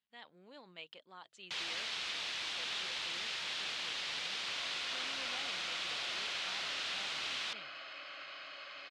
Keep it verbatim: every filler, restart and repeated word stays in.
That will make it lots easier, said cheerfully, turning away and making a big fire.